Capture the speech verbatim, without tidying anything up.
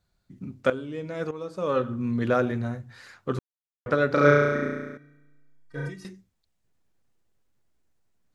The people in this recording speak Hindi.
तल लेना है थोड़ा सा और मिला लेना है। और थोड़ा अटर अटर क्या चीज?